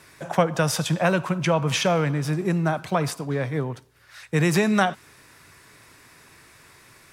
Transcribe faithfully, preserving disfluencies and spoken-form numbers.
That quote does such an eloquent job of showing is it in that place that we are healed. It is in that